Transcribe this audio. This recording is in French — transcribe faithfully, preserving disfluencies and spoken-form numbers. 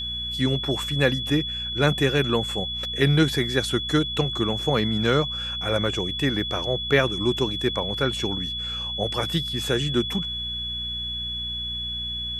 qui ont pour finalité l'intérêt de l'enfant. Elles ne s'exercent que tant que l'enfant est mineur. À la majorité, les parents perdent l'autorité parentale sur lui. En pratique, il s'agit de toutes